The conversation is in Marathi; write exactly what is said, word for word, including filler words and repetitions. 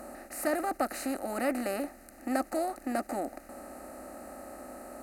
सर्व पक्षी ओरडले, नको नको.